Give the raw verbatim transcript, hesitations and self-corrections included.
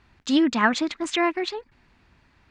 Do you doubt it, Mister Egerton?